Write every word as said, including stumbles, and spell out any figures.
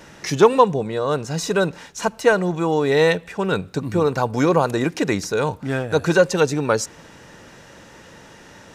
규정만 보면 사실은 사퇴한 후보의 표는 득표는 다 무효로 한다 이렇게 돼 있어요. 예. 그러니까 그 자체가 지금 말씀.